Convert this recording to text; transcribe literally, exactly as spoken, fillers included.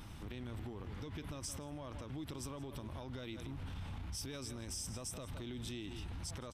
Время в город. До пятнадцатого марта будет разработан алгоритм, связанный с доставкой людей с красной